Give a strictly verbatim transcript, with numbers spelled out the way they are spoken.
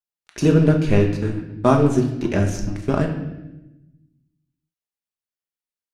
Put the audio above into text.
Klirrender Kälte wagen sich die Ersten für ein